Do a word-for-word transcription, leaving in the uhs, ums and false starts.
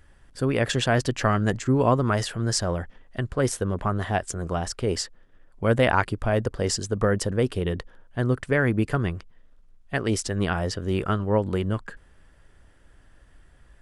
So he exercised a charm that drew all the mice from the cellar and placed them upon the hats in the glass case, where they occupied the places the birds had vacated and looked very becoming, at least in the eyes of the unworldly Knook.